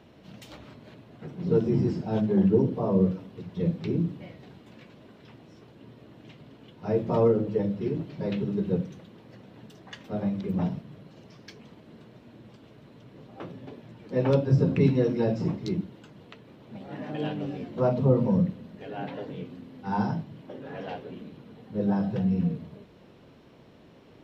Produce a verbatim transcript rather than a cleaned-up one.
So this is under low power objective. High power objective, try to look at the parenchyma. And what does the pineal gland secrete? Melatonin. What hormone? Melatonin. Ah? Melatonin. Melatonin.